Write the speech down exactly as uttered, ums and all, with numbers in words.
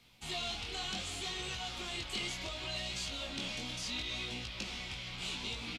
От нас завет пройтись по Млечному пути.